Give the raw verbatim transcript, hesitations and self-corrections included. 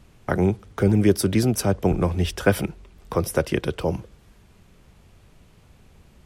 können wir zu diesem Zeitpunkt noch nicht treffen, konstatierte Tom.